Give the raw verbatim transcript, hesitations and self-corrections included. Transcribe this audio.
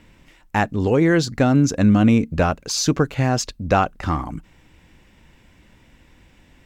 at lawyers guns and money dot supercast dot com.